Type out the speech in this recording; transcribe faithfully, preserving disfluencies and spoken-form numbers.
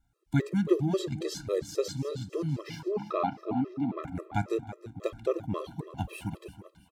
پٔتمہِ دۄہس أکِس حٲدثس منٛز دۄن مشہوٗر کارکنن مرنہٕ پتہٕ دفترُک ماحول افسردٕ